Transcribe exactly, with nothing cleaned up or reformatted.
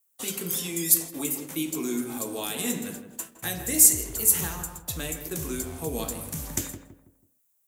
Be confused with the blue Hawaiian. And this is how to make the blue Hawaiian.